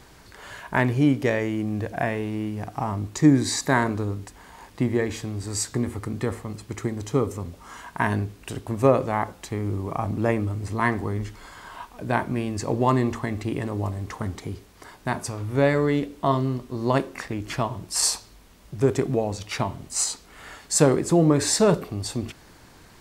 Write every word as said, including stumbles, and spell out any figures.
And he gained a um, two standard deviations, a significant difference between the two of them. And to convert that to um, layman's language, that means a one in twenty in a one in twenty. That's a very unlikely chance that it was a chance. So it's almost certain some